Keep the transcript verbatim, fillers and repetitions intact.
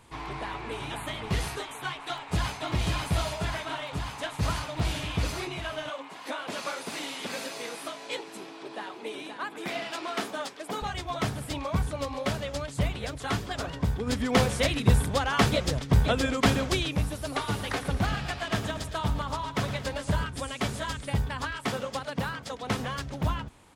About me, I said this looks like a job for me, so everybody just follow me, cause we need a little controversy, cause it feels so empty without me. I've created a monster, cause nobody wants to see Marshall no more. They want shady, I'm chopped liver. Well, if you want shady, this is what I'll give you. A little bit of weed mixed with some hard liquor, some vodka that'll jumpstart my heart quicker than a shock when I get shocked at the hospital by the doctor when I'm not cooperating.